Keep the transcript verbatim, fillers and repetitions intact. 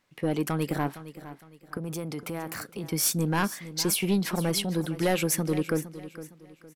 Tu peux aller dans les graves. Comédienne de théâtre et de cinéma, j'ai suivi une formation de doublage au sein de l'école.